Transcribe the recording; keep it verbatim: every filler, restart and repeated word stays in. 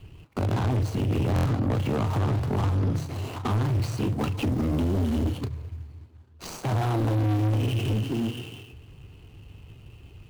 But I see beyond what your heart wants. I see what you need. Solemnly.